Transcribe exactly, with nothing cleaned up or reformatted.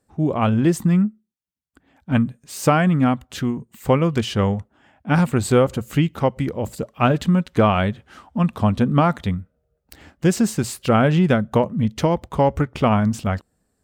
who are listening and signing up to follow the show, I have reserved a free copy of the Ultimate Guide on Content Marketing. This is the strategy that got me top corporate clients like